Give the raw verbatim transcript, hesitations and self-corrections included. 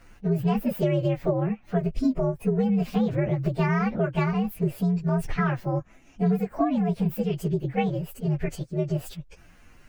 It was necessary, therefore, for the people to win the favor of the god or goddess who seemed most powerful and was accordingly considered to be the greatest in a particular district.